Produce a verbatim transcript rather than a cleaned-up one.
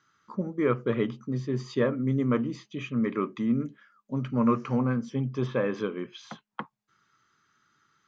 Cumbia-Verhältnisse sehr minimalistischen Melodien und monotonen Synthesizer-Riffs.